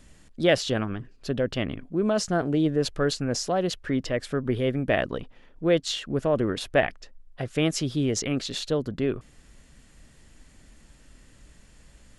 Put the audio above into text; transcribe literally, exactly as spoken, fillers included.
"Yes, gentlemen," said D'Artagnan, "we must not leave this person the slightest pretext for behaving badly, which, with all due respect, I fancy he is anxious still to do."